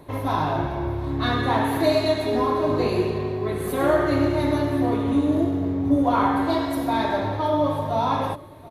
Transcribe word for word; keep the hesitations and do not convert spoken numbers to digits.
five. And that fadeth not away, reserved in heaven for you who are kept by the power of God